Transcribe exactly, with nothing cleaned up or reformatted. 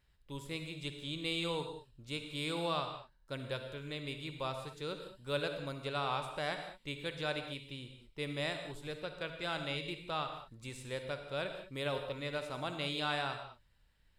तुसें गी यकीन नेईं होग जे केह् होआ। कंडक्टर ने मिगी बस्स च गलत मंजला आस्तै टिकट जारी कीती ते में उसले तक्कर ध्यान नेईं दित्ता जिसले तक्कर मेरा उतरने दा समां नेईं आया।